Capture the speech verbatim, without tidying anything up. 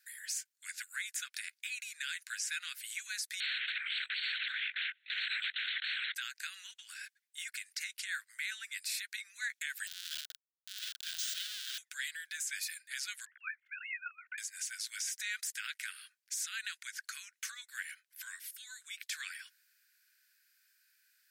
with rates up to eighty-nine percent off U S P dot com mobile app. You can take care of mailing and shipping wherever. This no-brainer decision is over one million other businesses with Stamps dot com. Sign up with code PROGRAM for a four-week trial.